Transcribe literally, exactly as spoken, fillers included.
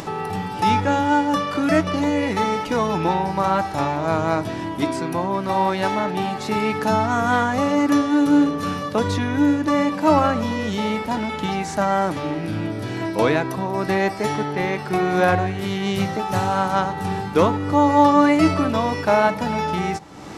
日が暮れて今日もまたいつもの山道帰る。途中で可愛いたぬきさん親子でテクテク歩いてた。どこへ行くのかたぬき